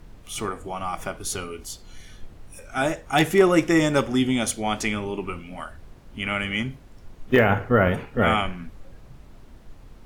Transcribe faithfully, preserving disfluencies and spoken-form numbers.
sort of one-off episodes, I I feel like they end up leaving us wanting a little bit more. You know what I mean? Yeah, right, right. Um,